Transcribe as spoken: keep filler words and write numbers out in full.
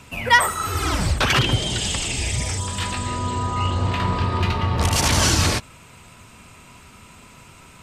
Raz!